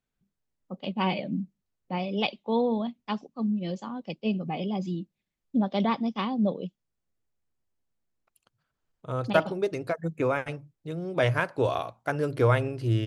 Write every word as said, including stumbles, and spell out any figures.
Có cái bài bài Lạy cô ấy, tao cũng không nhớ rõ cái tên của bài ấy là gì, nhưng mà cái đoạn ấy khá là nổi. Ờ, Mày ta có cũng biết đến ca nương Kiều Anh. Những bài hát của ca nương Kiều Anh thì